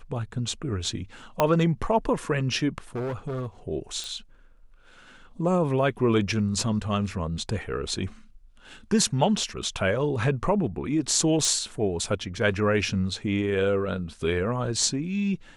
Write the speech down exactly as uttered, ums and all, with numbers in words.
by conspiracy, of an improper friendship for her horse. Love, like religion, sometimes runs to heresy. This monstrous tale had probably its source, for such exaggerations here and there I see,